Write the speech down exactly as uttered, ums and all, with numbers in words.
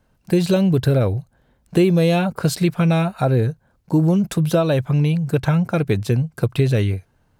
दैज्लां बोथोराव, दैमाया खोसलिफाना आरो गुबुन थुबजा लाइफांनि गोथां कारपेटजों खोबथे जायो।